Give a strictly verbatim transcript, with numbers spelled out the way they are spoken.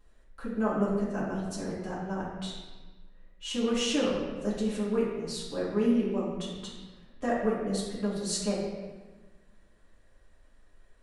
could not look at that matter in that light. She was sure that if a witness were really wanted, that witness could not escape.